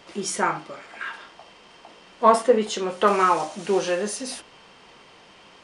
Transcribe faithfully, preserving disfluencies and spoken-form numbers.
i sam poravnava. Ostavit ćemo to malo duže da se